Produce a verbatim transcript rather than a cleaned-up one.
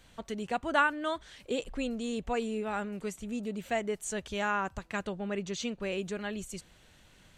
notte di Capodanno, e quindi poi um, questi video di Fedez che ha attaccato Pomeriggio cinque e i giornalisti